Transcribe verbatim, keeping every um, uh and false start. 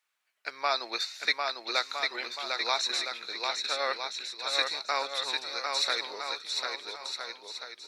A man with thick man black rimmed glasses, glasses, glasses, sitting out on the sidewalk, sidewalk, sidewalk.